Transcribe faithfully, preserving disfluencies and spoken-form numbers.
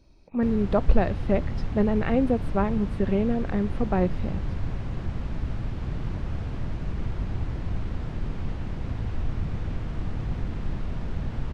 man den Doppler-Effekt, wenn ein Einsatzwagen mit Sirene an einem vorbeifährt.